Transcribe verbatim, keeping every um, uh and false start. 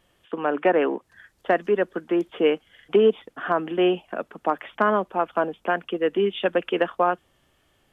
سومالګری وو سربیره پر دې چې ډېر حمله په پاکستان او په افغانستان کې د دې شبکې د خوا